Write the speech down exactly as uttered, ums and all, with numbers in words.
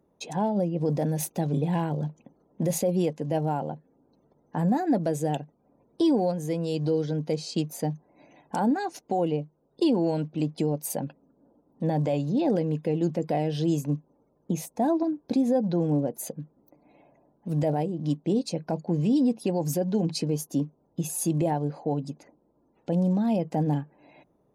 Чала его да наставляла, да советы давала. Она на базар, и он за ней должен тащиться. Она в поле, и он плетется. Надоела Миколю такая жизнь, и стал он призадумываться. Вдова Египеча, как увидит его в задумчивости, из себя выходит. Понимает она,